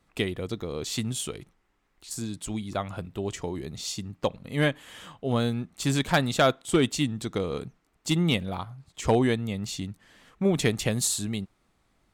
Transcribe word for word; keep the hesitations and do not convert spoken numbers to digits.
给的这个薪水是足以让很多球员心动的。因为我们其实看一下最近这个今年啦，球员年薪目前前十名，